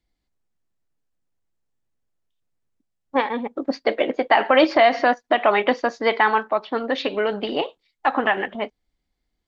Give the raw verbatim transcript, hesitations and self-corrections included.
হ্যাঁ হ্যাঁ, বুঝতে পেরেছি। তারপরে সয়া সস বা টমেটো সস যেটা আমার পছন্দ সেগুলো দিয়ে তখন রান্নাটা হয়।